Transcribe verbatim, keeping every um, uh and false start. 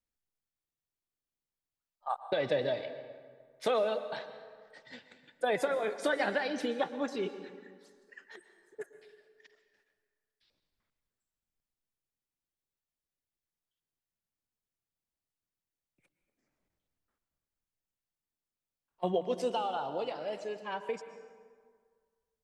对对对，所以我就对，所以我说养在一起应该不行。哦，我不知道啦，我养那只它非